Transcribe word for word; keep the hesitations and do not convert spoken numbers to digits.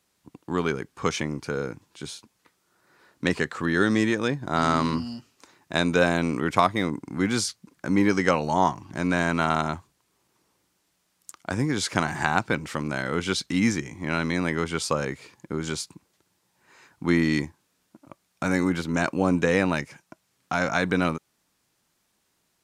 really like pushing to just make a career immediately. Um, mm. And then we were talking, we just immediately got along. And then uh, I think it just kind of happened from there. It was just easy. You know what I mean? Like, it was just like, it was just, we, I think we just met one day and like, I, I'd been out of the